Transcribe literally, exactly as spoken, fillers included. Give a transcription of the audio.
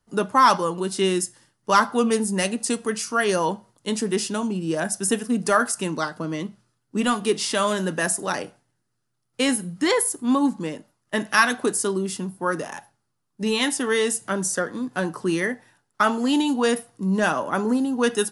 the problem, which is Black women's negative portrayal in traditional media, specifically dark-skinned Black women. We don't get shown in the best light. Is this movement an adequate solution for that? The answer is uncertain, unclear. I'm leaning with no. I'm leaning with this